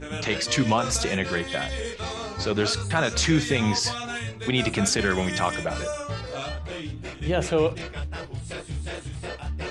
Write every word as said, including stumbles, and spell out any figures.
It takes two months to integrate that. So there's kind of two things we need to consider when we talk about it. Yeah, so